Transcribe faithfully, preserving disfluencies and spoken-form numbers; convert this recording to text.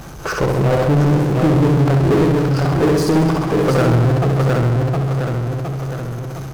Vergangenheit, Vergangenheit, Vergangenheit, Vergangenheit, Vergangenheit, Vergangenheit.